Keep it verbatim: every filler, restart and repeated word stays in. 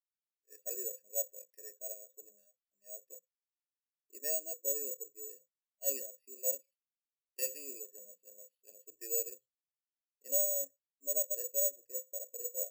he salido hace un rato a querer cargar gasolina a mi auto. Y mira, no he podido porque hay unas filas terribles en los, en los, en los surtidores. Y no, no da para esperar porque es para perder toda